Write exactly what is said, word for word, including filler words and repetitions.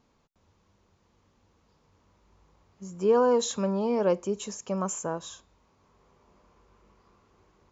сделаешь мне эротический массаж